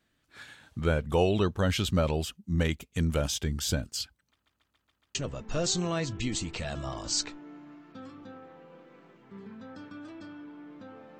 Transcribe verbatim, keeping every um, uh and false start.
that gold or precious metals make investing sense. Of a personalized beauty care mask.